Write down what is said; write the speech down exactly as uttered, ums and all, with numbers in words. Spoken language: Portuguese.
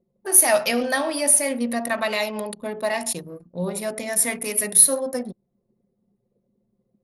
Do céu, eu não ia servir para trabalhar em mundo corporativo. Hoje eu tenho a certeza absoluta disso.